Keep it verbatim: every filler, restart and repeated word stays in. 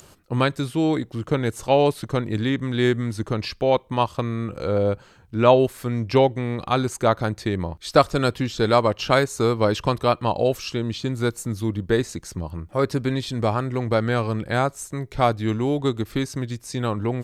und meinte so, sie können jetzt raus, sie können ihr Leben leben, sie können Sport machen, äh, laufen, joggen, alles gar kein Thema. Ich dachte natürlich, der labert Scheiße, weil ich konnte gerade mal aufstehen, mich hinsetzen, so die Basics machen. Heute bin ich in Behandlung bei mehreren Ärzten, Kardiologe, Gefäßmediziner und Lungen